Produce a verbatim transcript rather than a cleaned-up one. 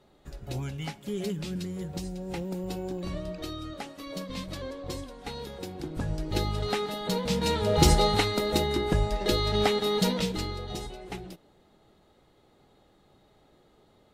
भोलि के हुने हो